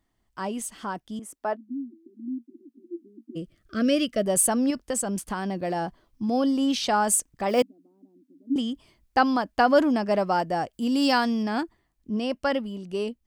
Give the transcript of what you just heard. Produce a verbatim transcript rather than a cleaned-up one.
ice ಹಾಕಿ ಸ್ಪರ್ಧೆಯ ಬೆಳ್ಳಿ ಪದಕ ವಿಜೇತೆ ಅಮೆರಿಕದ ಸಂಯುಕ್ತ ಸಂಸ್ಥಾನಗಳ ಮೋಲ್ಲಿ ಶಾಸ್ ಕಳೆದ ವಾರಾಂತ್ಯದಲ್ಲಿ ತಮ್ಮ ತವರು ನಗರವಾದ ಇಲಿನಾಯ್‌ನ ನೇಪರ್ವಿಲ್‌ಗೆ